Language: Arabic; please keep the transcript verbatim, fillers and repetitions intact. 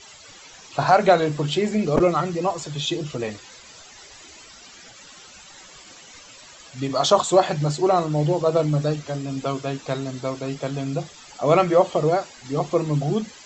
فهرجع للبورشيزنج اقول له انا عندي نقص في الشيء الفلاني. بيبقى شخص واحد مسؤول عن الموضوع بدل ما ده يتكلم ده وده يتكلم ده وده يتكلم ده. اولا بيوفر وقت، بيوفر مجهود،